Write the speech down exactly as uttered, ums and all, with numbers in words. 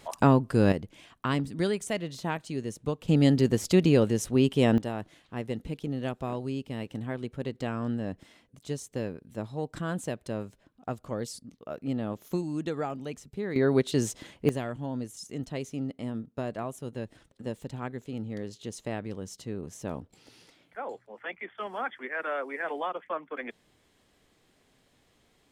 Oh, good. I'm really excited to talk to you. This book came into the studio this week, and uh, I've been picking it up all week, and I can hardly put it down. The just the the whole concept of, of course, uh, you know, food around Lake Superior, which is, is our home, is enticing, um, but also the the photography in here is just fabulous too. So. Oh well, thank you so much. We had a we had a lot of fun putting it.